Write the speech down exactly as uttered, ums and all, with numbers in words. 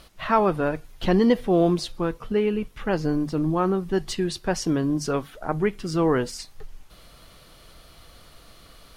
However, caniniforms were clearly present on one of the two specimens of "Abrictosaurus".